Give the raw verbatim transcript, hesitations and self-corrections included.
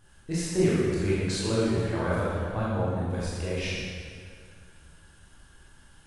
This theory has been exploded, however, by modern investigation.